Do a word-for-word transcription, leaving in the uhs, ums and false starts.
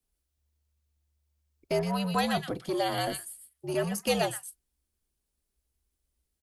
Es muy bueno porque las, digamos que las